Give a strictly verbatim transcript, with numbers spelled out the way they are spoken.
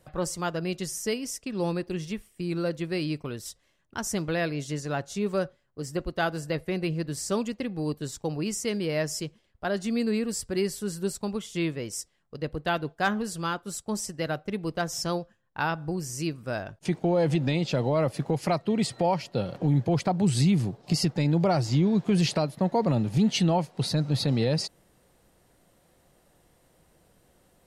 aproximadamente seis quilômetros de fila de veículos. Na Assembleia Legislativa, os deputados defendem redução de tributos como I C M S para diminuir os preços dos combustíveis. O deputado Carlos Matos considera a tributação abusiva. Ficou evidente agora, ficou fratura exposta o imposto abusivo que se tem no Brasil e que os estados estão cobrando. vinte e nove por cento no I C M S.